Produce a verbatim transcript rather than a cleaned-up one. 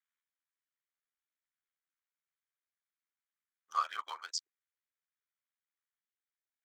Mario Gomez.